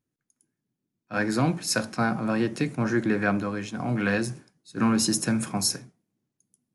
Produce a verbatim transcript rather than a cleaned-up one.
Par exemple, certaines variétés conjuguent les verbes d'origine anglaise selon le système français.